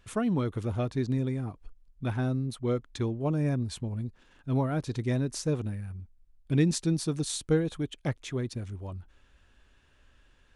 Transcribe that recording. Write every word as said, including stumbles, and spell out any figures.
The framework of the hut is nearly up. The hands worked till one a m this morning, and were at it again at seven a m An instance of the spirit which actuates everyone.